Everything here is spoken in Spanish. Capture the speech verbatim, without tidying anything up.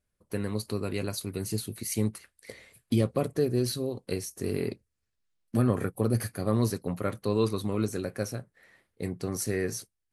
tenemos todavía la solvencia suficiente. Y aparte de eso, este, bueno, recuerda que acabamos de comprar todos los muebles de la casa, entonces